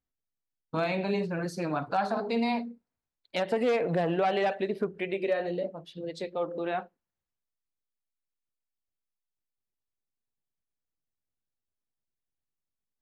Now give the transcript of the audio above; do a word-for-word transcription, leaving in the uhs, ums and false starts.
तो angle incident same आहे. तर अशा पद्धतीने याचं जे व्हॅल्यू आलेली आपली ती फिफ्टी डिग्री आलेली आहे. ऑप्शन मध्ये चेकआउट करूया.